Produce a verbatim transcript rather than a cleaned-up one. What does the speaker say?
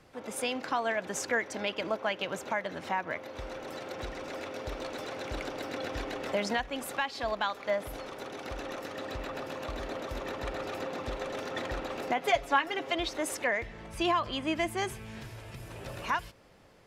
With the same color of the skirt to make it look like it was part of the fabric. There's nothing special about this. That's it. So I'm going to finish this skirt. See how easy this is? Yep.